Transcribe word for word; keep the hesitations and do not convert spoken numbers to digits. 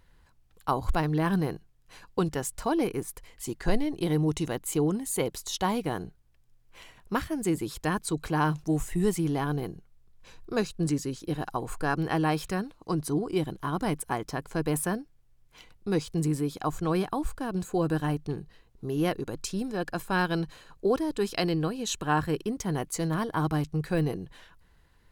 Auch beim Lernen. Und das Tolle ist, Sie können Ihre Motivation selbst steigern. Machen Sie sich dazu klar, wofür Sie lernen. Möchten Sie sich Ihre Aufgaben erleichtern und so Ihren Arbeitsalltag verbessern? Möchten Sie sich auf neue Aufgaben vorbereiten, mehr über Teamwork erfahren oder durch eine neue Sprache international arbeiten können?